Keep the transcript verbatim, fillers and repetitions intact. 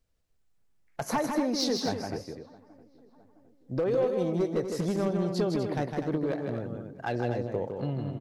最低いっしゅうかんですよ。土曜日に出て次の日曜日に帰ってくるぐらい、うん、あれじゃないと。うん